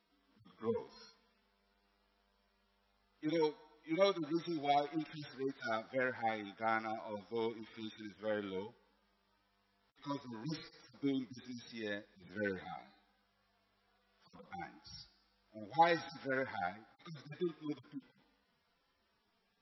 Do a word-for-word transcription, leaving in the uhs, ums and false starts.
growth. You know, you know the reason why interest rates are very high in Ghana, although inflation is very low? Because the risk of doing business here is very high for banks. And why is it very high? Because they don't know the people.